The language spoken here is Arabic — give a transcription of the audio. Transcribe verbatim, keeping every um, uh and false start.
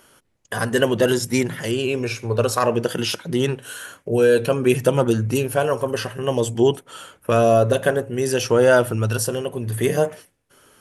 عندنا مدرس دين حقيقي، مش مدرس عربي داخل يشرح دين، وكان بيهتم بالدين فعلا، وكان بيشرح لنا مظبوط. فده كانت ميزة شوية في المدرسة اللي أنا كنت فيها.